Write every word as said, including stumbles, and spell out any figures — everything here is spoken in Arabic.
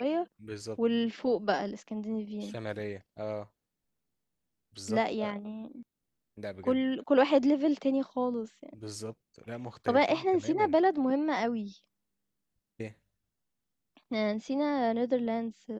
بالظبط. والفوق بقى الاسكندنافيين. الشمالية اه بالظبط. لا يعني لا بجد. كل كل واحد ليفل تاني خالص يعني. بالظبط، لا طب مختلفين احنا نسينا تماما. بلد مهمة قوي. ايه؟ احنا نسينا نيذرلاندز